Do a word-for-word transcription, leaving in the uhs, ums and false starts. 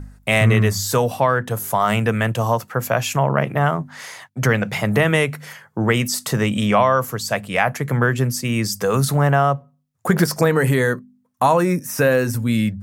And mm. it is so hard to find a mental health professional right now. During the pandemic, rates to the E R for psychiatric emergencies, those went up. Quick disclaimer here. Ollie says we